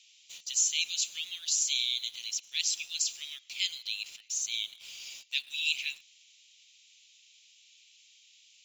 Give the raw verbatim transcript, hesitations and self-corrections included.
to save us from our sin and to rescue us from our penalty from sin, that we have